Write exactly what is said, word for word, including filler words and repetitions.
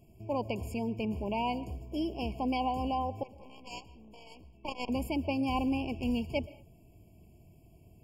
protección temporal, y esto me ha dado la oportunidad de poder desempeñarme en este